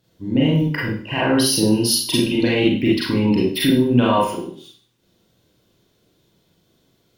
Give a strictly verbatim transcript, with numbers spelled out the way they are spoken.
many comparisons to be made between the two novels.